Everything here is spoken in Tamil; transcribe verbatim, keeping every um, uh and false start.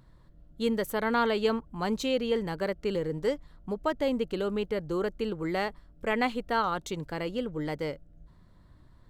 இந்த சரணாலயம் மஞ்சேரியல் நகரத்திலிருந்து முப்பத்தைந்து கிலோமீட்டர் தூரத்தில் உள்ள பிரணஹிதா ஆற்றின் கரையில் உள்ளது.